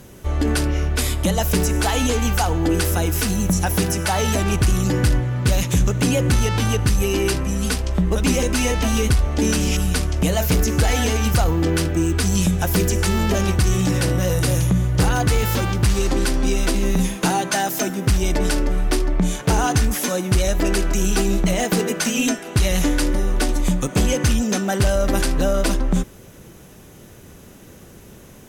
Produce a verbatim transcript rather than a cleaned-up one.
Girl, I fit to buy any vow with five feet. I fit to buy anything. Yeah, oh be a be a be a be a be. Oh be a be a be a be. Girl, I fit to buy any vow, baby. I fit to do anything. All day for you, baby, baby. I'll die for you, baby. I'll do for you everything, everything, yeah. But baby, I'm my lover, lover.